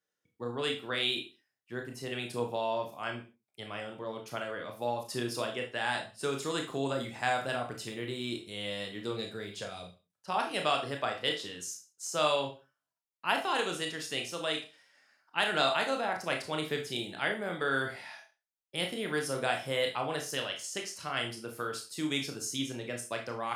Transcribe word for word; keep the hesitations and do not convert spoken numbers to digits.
were really great. You're continuing to evolve. I'm in my own world trying to evolve too, so I get that. So it's really cool that you have that opportunity and you're doing a great job. Talking about the hit by pitches, so I thought it was interesting. So like, I don't know, I go back to like twenty fifteen. I remember Anthony Rizzo got hit, I want to say like six times in the first two weeks of the season against like the Rockies.